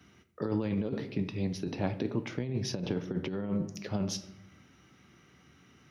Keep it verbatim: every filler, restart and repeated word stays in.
Erlay Nook contains the Tactical Training Centre for Durham Const